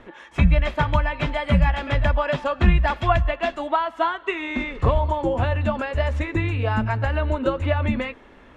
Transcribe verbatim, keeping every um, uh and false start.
Si tienes amor, alguien ya llegará en mente, por eso grita fuerte que tú vas a ti. Como mujer yo me decidí a cantarle al mundo que a mí me...